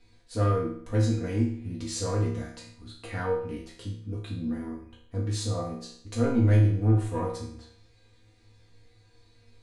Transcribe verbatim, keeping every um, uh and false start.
So presently he decided that it was cowardly to keep looking round, and besides, it only made him more frightened.